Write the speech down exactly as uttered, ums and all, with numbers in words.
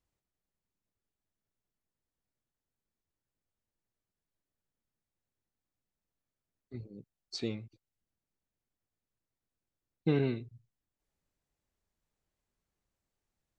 Uhum. Sim. Uhum.